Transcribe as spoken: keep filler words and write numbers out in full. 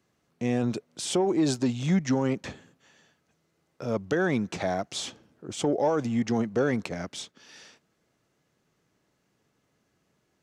And so is the U-joint uh, bearing caps, or so are the U-joint bearing caps.